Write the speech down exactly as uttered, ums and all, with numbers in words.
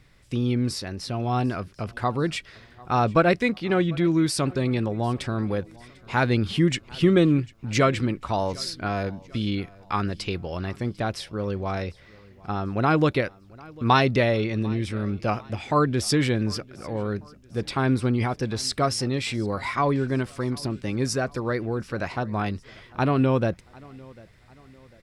themes and so on of, of coverage. Uh, but I think, you know, you do lose something in the long term with having huge human judgment calls uh, be on the table. And I think that's really why um, when I look at my day in the newsroom, the, the hard decisions or the times when you have to discuss an issue or how you're going to frame something, is that the right word for the headline? I don't know that